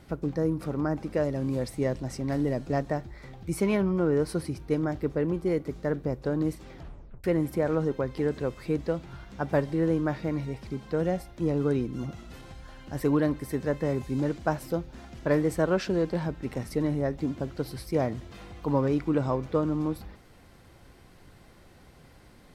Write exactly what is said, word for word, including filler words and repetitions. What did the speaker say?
Facultad de Informática de la Universidad Nacional de La Plata, diseñan un novedoso sistema que permite detectar peatones y diferenciarlos de cualquier otro objeto a partir de imágenes descriptoras y algoritmos. Aseguran que se trata del primer paso para el desarrollo de otras aplicaciones de alto impacto social, como vehículos autónomos